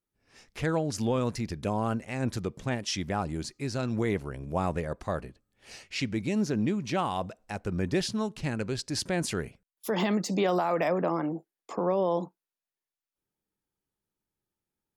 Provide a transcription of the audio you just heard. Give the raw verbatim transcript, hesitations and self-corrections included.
Carol's loyalty to Dawn and to the plant she values is unwavering while they are parted. She begins a new job at the medicinal cannabis dispensary. For him to be allowed out on parole